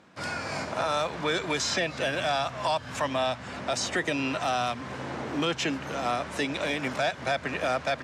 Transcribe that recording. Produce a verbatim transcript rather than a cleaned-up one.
Uh, we're, we're sent uh, up from a, a stricken um, merchant uh, thing in Papua, uh, Papua